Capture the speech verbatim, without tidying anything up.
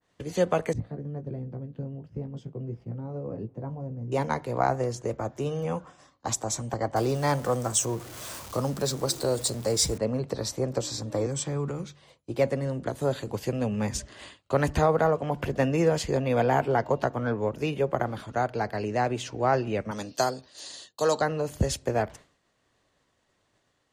El Servicio de Parques y Jardines del Ayuntamiento de Murcia hemos acondicionado el tramo de mediana que va desde Patiño hasta Santa Catalina en Ronda Sur, con un presupuesto de ochenta y siete mil trescientos sesenta y dos euros y que ha tenido un plazo de ejecución de un mes. Con esta obra lo que hemos pretendido ha sido nivelar la cota con el bordillo para mejorar la calidad visual y ornamental, colocando césped artificial